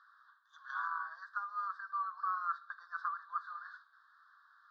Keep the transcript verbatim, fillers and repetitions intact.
Dime, he estado haciendo algunas pequeñas averiguaciones